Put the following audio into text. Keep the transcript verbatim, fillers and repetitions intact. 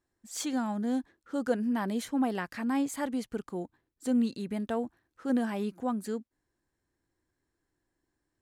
सिगाङावनो होगोन होन्नानै समाय लाखानाय सारभिसफोरखौ जोंनि इभेन्टआव होनो हायैखौ आं जोबोद दुखु मोनदों।